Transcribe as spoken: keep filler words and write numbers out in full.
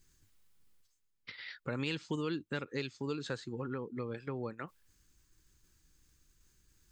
Para mí el fútbol, el fútbol, o sea, si vos lo, lo ves lo bueno,